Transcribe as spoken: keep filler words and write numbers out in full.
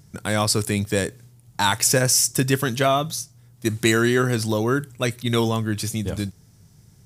I also think that access to different jobs, the barrier has lowered. Like you no longer just need yeah. to